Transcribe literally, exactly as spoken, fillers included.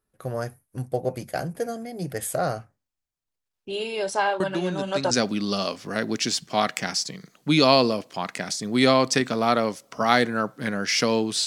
como es un poco picante también y pesada. Sí, o sea, We're bueno, yo doing the no things noto. that we love, right? Which is podcasting. We all love podcasting. We all take a lot of pride in our in our shows.